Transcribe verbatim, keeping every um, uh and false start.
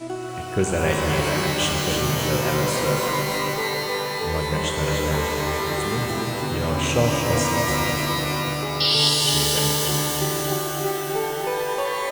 Közel egy éve sikerült először nagymesterrel találkozni. Ja, a sav